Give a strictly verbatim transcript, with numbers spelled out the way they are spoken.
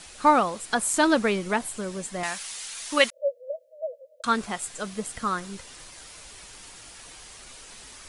Carls, a celebrated wrestler, was there, who had contests of this kind.